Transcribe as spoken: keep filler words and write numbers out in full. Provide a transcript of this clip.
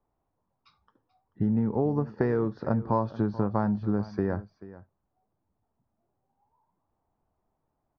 He knew all the fields and pastures of Andalusia.